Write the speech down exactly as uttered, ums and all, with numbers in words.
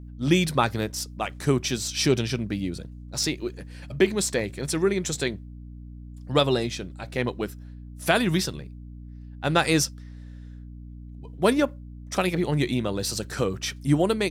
lead magnets that coaches should and shouldn't be using. I see a big mistake, and it's a really interesting revelation I came up with fairly recently, and that is when you're trying to get people on your email list as a coach, you want to make